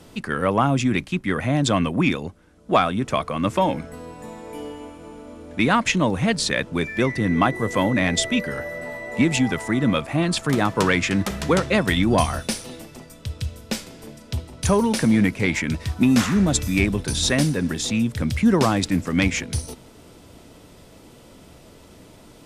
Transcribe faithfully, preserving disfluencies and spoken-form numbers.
Speaker allows you to keep your hands on the wheel while you talk on the phone. The optional headset with built-in microphone and speaker gives you the freedom of hands-free operation wherever you are. Total communication means you must be able to send and receive computerized information.